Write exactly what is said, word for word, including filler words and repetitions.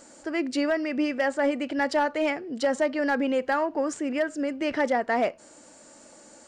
वास्तविक जीवन में भी वैसा ही दिखना चाहते हैं जैसा कि उन अभिनेताओं को सीरियल्स में देखा जाता है।